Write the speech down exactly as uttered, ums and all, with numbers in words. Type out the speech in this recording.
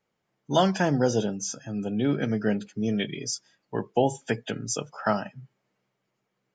Longtime residents and the new immigrant communities were both victims of crime.